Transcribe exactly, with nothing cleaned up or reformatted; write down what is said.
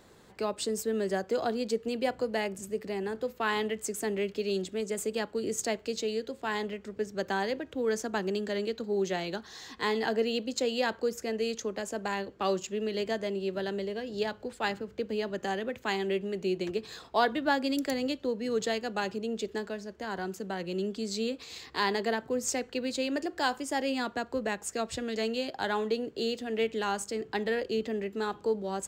के ऑप्शंस में मिल जाते हो। और ये जितनी भी आपको बैग्स दिख रहे हैं ना, तो फाइव हंड्रेड सिक्स हंड्रेड की रेंज में, जैसे कि आपको इस टाइप के चाहिए तो फाइव हंड्रेड रुपीज़ बता रहे, बट थोड़ा सा बार्गेनिंग करेंगे तो हो जाएगा। एंड अगर ये भी चाहिए आपको, इसके अंदर ये छोटा सा बैग पाउच भी मिलेगा, देन ये वाला मिलेगा, ये आपको फाइव फिफ्टी भैया बता रहे बट फाइव हंड्रेड में दे देंगे। और भी बार्गेनिंग करेंगे तो भी हो जाएगा। बार्गेनिंग जितना कर सकते हैं आराम से बार्गेनिंग कीजिए। एंड अगर आपको इस टाइप के भी चाहिए, मतलब काफ़ी सारे यहाँ पे आपको बैग्स के ऑप्शन मिल जाएंगे। अराउंडिंग eight hundred last, under eight hundred में आपको बहुत